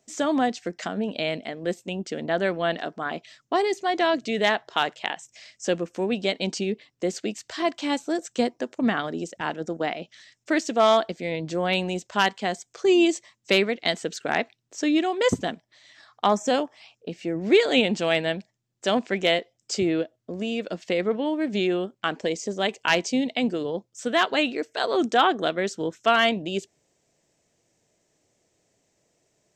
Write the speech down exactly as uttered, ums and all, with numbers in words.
so much for coming in and listening to another one of my Why Does My Dog Do That podcast. So before we get into this week's podcast, let's get the formalities out of the way. First of all, if you're enjoying these podcasts, please favorite and subscribe so you don't miss them. Also, if you're really enjoying them, don't forget to leave a favorable review on places like iTunes and Google, so that way your fellow dog lovers will find these